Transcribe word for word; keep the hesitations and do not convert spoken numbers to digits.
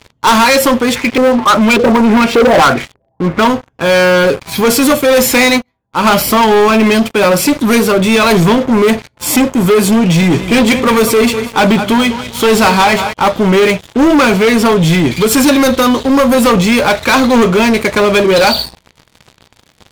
Arraias são peixes que têm um, um metabolismo acelerado. Então, é, se vocês oferecerem a ração ou o alimento para elas cinco vezes ao dia, elas vão comer cinco vezes no dia. Eu digo para vocês, habituem suas arraias a comerem uma vez ao dia. Vocês alimentando uma vez ao dia, a carga orgânica que ela vai liberar